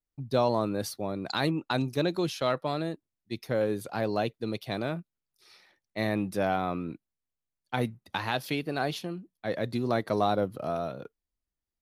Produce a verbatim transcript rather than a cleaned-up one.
dull on this one. I'm I'm gonna go sharp on it because I like the McKenna, and um, I I have faith in Isham. I, I do like a lot of uh,